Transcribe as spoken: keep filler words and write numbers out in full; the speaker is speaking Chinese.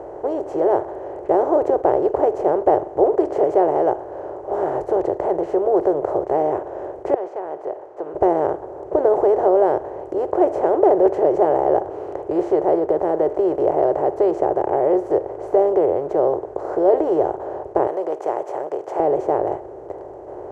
同意极了，然后就把一块墙板嘣给扯下来了。哇，作者看的是目瞪口呆啊！这下子怎么办啊？不能回头了，一块墙板都扯下来了。于是他就跟他的弟弟还有他最小的儿子三个人就合力啊，把那个假墙给拆了下来。